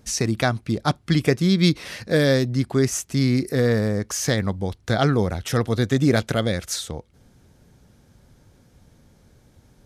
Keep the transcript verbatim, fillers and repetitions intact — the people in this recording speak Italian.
essere i campi applicativi eh, di questi eh, Xenobot? Allora, ce lo potete dire attraverso